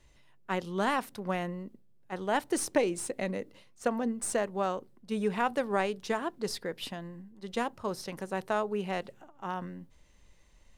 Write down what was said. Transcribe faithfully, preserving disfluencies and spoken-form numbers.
I left when I left the space, and it someone said, well, do you have the right job description, the job posting? Because I thought we had um,